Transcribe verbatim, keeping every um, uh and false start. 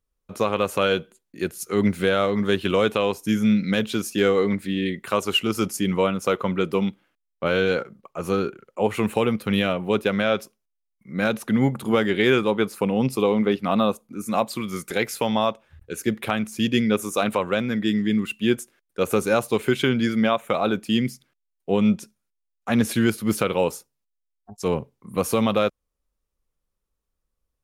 Tatsache, dass halt jetzt irgendwer, irgendwelche Leute aus diesen Matches hier irgendwie krasse Schlüsse ziehen wollen, ist halt komplett dumm. Weil, also auch schon vor dem Turnier wurde ja mehr als, mehr als genug drüber geredet, ob jetzt von uns oder irgendwelchen anderen. Das ist ein absolutes Drecksformat. Es gibt kein Seeding, das ist einfach random, gegen wen du spielst. Das ist das erste Official in diesem Jahr für alle Teams. Und eine Series, du bist halt raus. So, was soll man da jetzt